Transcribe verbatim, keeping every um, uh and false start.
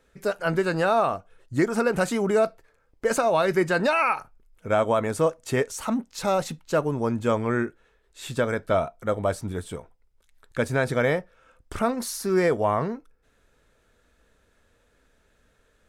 안 되잖냐? 예루살렘 다시 우리가 뺏어와야 되지 않냐? 라고 하면서 제삼 차 십자군 원정을 시작을 했다라고 말씀드렸죠. 그러니까 지난 시간에 프랑스의 왕